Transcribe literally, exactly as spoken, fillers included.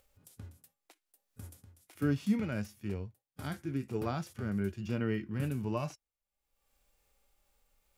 For a humanized field, activate the last parameter to generate random velocity.